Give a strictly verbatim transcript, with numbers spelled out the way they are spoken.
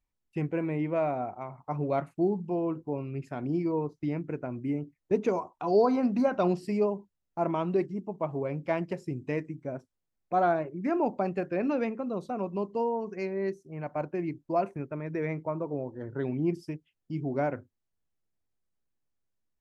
Siempre me iba a, a jugar fútbol con mis amigos, siempre también. De hecho, hoy en día aún sigo armando equipos para jugar en canchas sintéticas, para, digamos, para entretenernos de vez en cuando. O sea, no, no todo es en la parte virtual, sino también de vez en cuando como que reunirse y jugar.